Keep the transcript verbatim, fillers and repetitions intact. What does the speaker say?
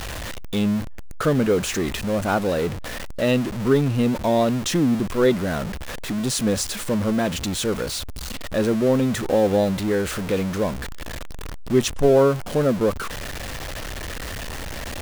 in Kermode Street, North Adelaide, and bring him on to the parade ground to be dismissed from Her Majesty's service, as a warning to all volunteers for getting drunk, which poor Hornibrook